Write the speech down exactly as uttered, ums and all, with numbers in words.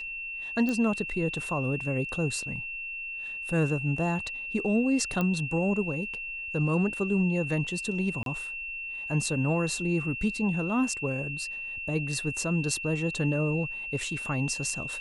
fact, and does not appear to follow it very closely. Further than that, he always comes broad awake the moment Volumnia ventures to leave off, and sonorously repeating her last words, begs with some displeasure to know if she finds herself